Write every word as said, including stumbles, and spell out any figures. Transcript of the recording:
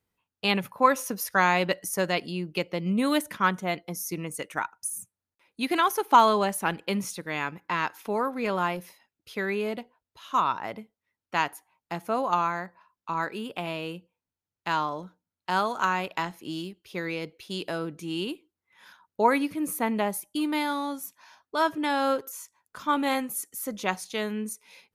And of course, subscribe so that you get the newest content as soon as it drops. You can also follow us on Instagram at For Real Life period pod. That's F O R R E A L L I F E period P O D. Or you can send us emails, love notes, comments, suggestions